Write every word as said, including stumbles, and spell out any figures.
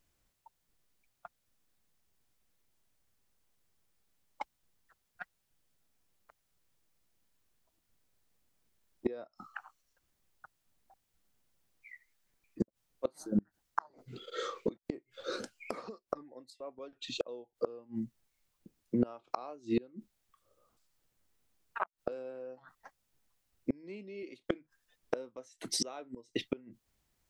Ja, trotzdem. Okay. Ähm, Und zwar wollte ich auch ähm, nach Asien. Äh, nee, nee, ich bin, äh, was ich dazu sagen muss, ich bin